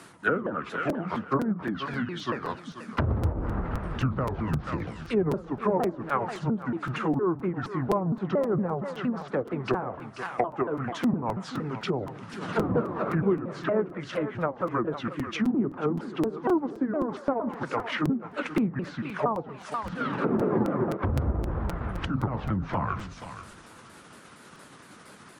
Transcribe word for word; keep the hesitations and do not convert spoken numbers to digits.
two thousand two. In a surprise announcement, the controller of A B C One today announced he's stepping down after only two months in the job. He will instead be taking up a relatively junior post as overseer of sound production at B B C Cardiff. two thousand five.